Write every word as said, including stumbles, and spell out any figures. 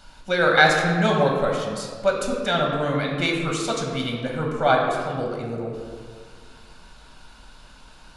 Flair asked her no more questions, but took down a broom and gave her such a beating that her pride was humbled a little.